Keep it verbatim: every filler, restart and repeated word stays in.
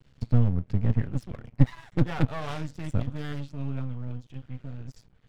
snow to get here this morning. Yeah, oh, I was taking so. it very slowly on the roads just because